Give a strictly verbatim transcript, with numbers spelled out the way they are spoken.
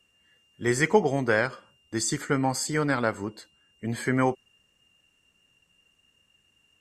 Les échos grondèrent, des sifflements sillonnèrent la voûte, une fumée opala.